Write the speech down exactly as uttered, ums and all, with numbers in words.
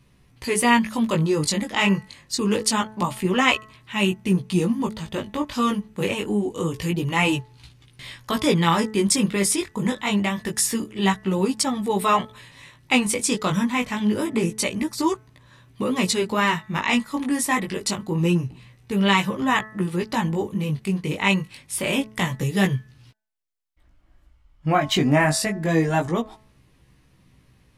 Thời gian không còn nhiều cho nước Anh, dù lựa chọn bỏ phiếu lại hay tìm kiếm một thỏa thuận tốt hơn với e u ở thời điểm này. Có thể nói tiến trình Brexit của nước Anh đang thực sự lạc lối trong vô vọng. Anh sẽ chỉ còn hơn hai tháng nữa để chạy nước rút. Mỗi ngày trôi qua mà Anh không đưa ra được lựa chọn của mình, tương lai hỗn loạn đối với toàn bộ nền kinh tế Anh sẽ càng tới gần. Ngoại trưởng Nga Sergei Lavrov